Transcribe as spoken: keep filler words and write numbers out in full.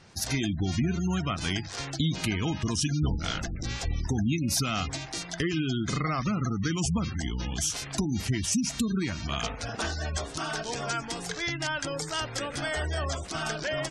que el gobierno evade y que otros ignoran. Comienza El Radar de los Barrios con Jesús Torrealba. Pongamos fin a los atropellos.